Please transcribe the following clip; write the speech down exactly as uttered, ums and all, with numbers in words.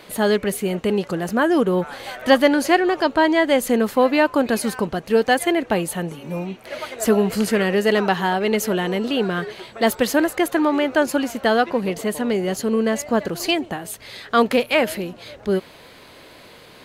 El presidente Nicolás Maduro, tras denunciar una campaña de xenofobia contra sus compatriotas en el país andino. Según funcionarios de la embajada venezolana en Lima, las personas que hasta el momento han solicitado acogerse a esa medida son unas cuatrocientas, aunque F pudo